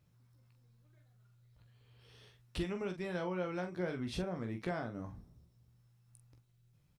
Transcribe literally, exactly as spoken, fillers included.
¿Qué número tiene la bola blanca del billar americano?